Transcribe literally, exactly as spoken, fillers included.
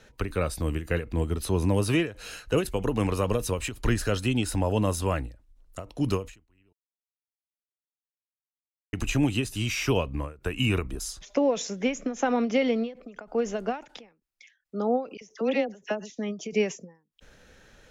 прекрасного, великолепного, грациозного зверя, давайте попробуем разобраться вообще в происхождении самого названия. Откуда вообще появилось? И почему есть еще одно, это ирбис? Что ж, здесь на самом деле нет никакой загадки, но история достаточно интересная.